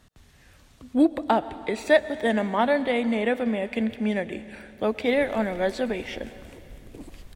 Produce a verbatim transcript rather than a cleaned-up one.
Whoop Up is set within a modern-day Native American community located on a reservation.